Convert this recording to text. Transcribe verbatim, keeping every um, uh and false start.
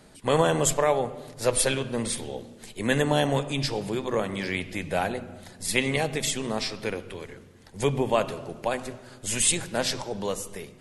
Ми маємо справу з абсолютним злом. І ми не маємо іншого вибору, ніж йти далі, звільняти всю нашу територію, вибивати окупантів з усіх наших областей.